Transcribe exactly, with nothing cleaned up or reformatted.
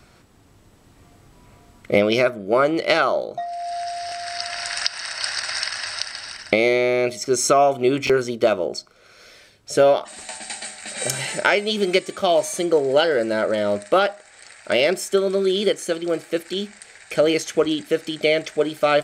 And we have one L. And he's going to solve New Jersey Devils. So, I didn't even get to call a single letter in that round. But, I am still in the lead at seventy-one fifty. Kelly has twenty-eight fifty, Dan twenty-five